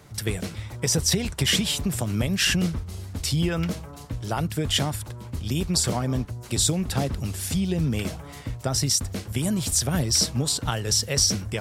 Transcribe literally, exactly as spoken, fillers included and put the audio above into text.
werden. Es erzählt Geschichten von Menschen, Tieren, Landwirtschaft, Lebensräumen, Gesundheit und vielem mehr. Das ist Wer nichts weiß, muss alles essen. Der